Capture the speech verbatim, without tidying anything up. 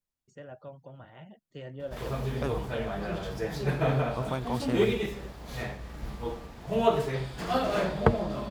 sẽ là con con mã thì hình như là 어, khoan con xe. 홍어 드세요. 아, 네, 홍어.